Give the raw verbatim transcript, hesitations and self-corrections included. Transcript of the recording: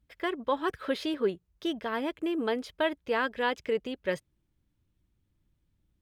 कर बहुत खुशी हुई कि गायक ने मंच पर त्यागराज कृति प्रस्तुत